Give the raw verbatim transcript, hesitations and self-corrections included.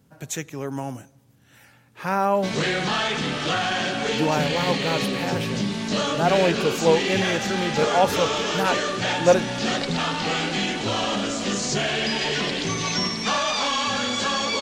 particular moment? How do I allow God's passion not only to flow in me and through me, but also not let it...